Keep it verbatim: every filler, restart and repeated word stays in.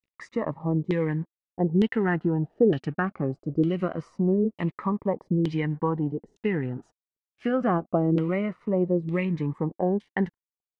mixture of Honduran and Nicaraguan filler tobaccos to deliver a smooth and complex medium-bodied experience, filled out by an array of flavors ranging from earth and